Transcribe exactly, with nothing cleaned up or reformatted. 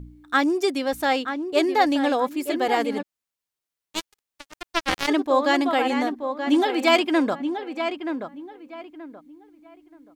അഞ്ച് ദിവസായി എന്താ നിങ്ങൾ ഓഫീസിൽ വരാതിരുന്നത്? പോകാനും കഴിയുന്ന നിങ്ങൾ വിചാരിക്കണുണ്ടോ? നിങ്ങൾ വിചാരിക്കണുണ്ടോ? നിങ്ങൾ വിചാരിക്കണുണ്ടോ? നിങ്ങൾ വിചാരിക്കണുണ്ടോ?